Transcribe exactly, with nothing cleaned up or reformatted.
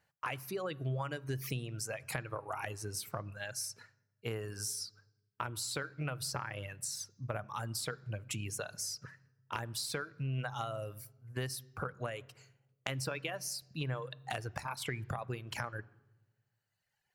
I feel like one of the themes that kind of arises from this is I'm certain of science, but I'm uncertain of Jesus. I'm certain of this, per, like, and so I guess, you know, as a pastor, you probably encountered